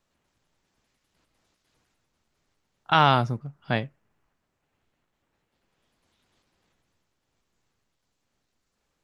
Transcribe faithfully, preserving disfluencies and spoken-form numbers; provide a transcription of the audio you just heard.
ああ、そうか。はい。